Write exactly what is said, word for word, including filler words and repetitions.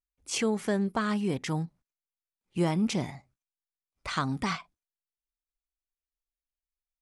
秋分八月中，元稹，唐代。